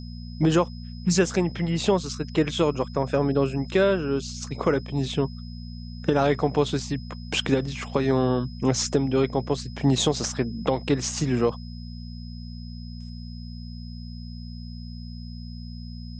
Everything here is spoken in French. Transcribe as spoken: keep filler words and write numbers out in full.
Mais genre, si ça serait une punition, ce serait de quelle sorte? Genre, t'es enfermé dans une cage, euh, ce serait quoi la punition? Et la récompense aussi, p- parce qu'il a dit, je croyais en un système de récompense et de punition, ça serait dans quel style, genre?